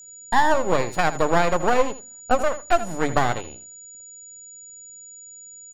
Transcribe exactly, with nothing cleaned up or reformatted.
always have the right of way over everybody.